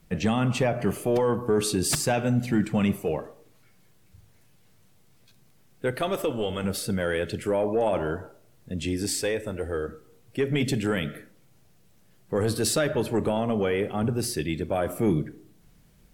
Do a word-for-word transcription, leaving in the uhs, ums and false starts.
John chapter four, verses seven through twenty-four. There cometh a woman of Samaria to draw water, and Jesus saith unto her, Give me to drink. For his disciples were gone away unto the city to buy food.